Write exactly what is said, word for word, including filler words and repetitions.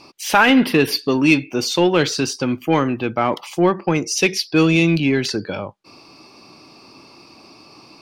Scientists believe the solar system formed about four point six billion years ago.